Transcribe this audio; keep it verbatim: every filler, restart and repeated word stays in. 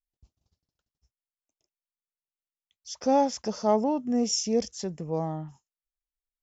сказка холодное сердце два